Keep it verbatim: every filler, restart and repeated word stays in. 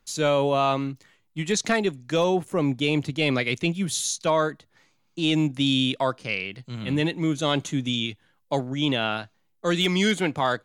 So um, you just kind of go from game to game. Like, I think you start in the arcade, mm-hmm. and then it moves on to the arena or the amusement park,